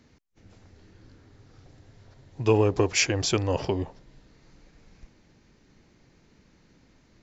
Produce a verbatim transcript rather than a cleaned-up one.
давай пообщаемся нахуй